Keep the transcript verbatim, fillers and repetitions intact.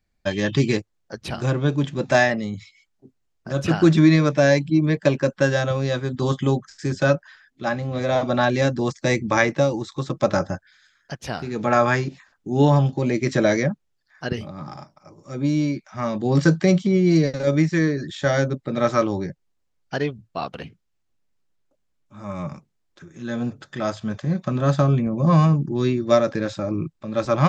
आ गया, ठीक है। अच्छा। घर में कुछ बताया नहीं। घर पे अच्छा। कुछ भी नहीं बताया कि मैं कलकत्ता जा रहा हूँ, या फिर दोस्त लोग के साथ प्लानिंग वगैरह बना लिया। दोस्त का एक भाई था, उसको सब पता था, अच्छा। ठीक है, बड़ा भाई। वो हमको लेके चला गया। अरे। आ, अभी हाँ बोल सकते हैं कि अभी से शायद पंद्रह साल हो गए। अरे बाप रे। हाँ, तो इलेवेंथ क्लास में थे, पंद्रह साल नहीं होगा, हाँ वही बारह तेरह साल, पंद्रह साल, हाँ